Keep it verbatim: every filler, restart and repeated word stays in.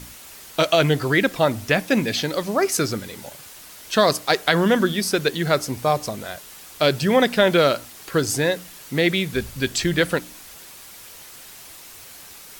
a, an agreed upon definition of racism anymore. Charles, I, I remember you said that you had some thoughts on that. Uh, do you want to kind of present maybe the, the two different